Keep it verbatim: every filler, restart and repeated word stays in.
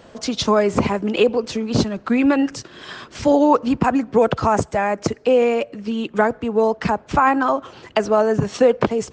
MultiChoice have been able to reach an agreement for the public broadcaster to air the Rugby World Cup final, as well as the third place